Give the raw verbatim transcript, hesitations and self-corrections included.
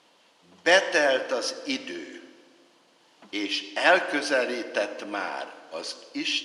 Betelt az idő, és elközelített már az Isten